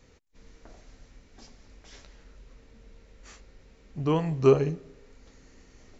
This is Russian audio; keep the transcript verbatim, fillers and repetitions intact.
don't die